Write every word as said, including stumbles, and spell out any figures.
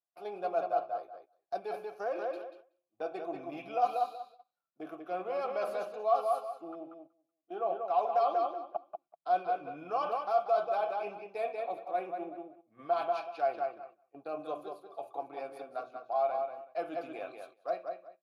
them at that time. And they felt that they could needle us, they could convey a message to us to, you know, cow down and not have that, that intent of trying to match China in terms of, of comprehensive national power and everything else, right?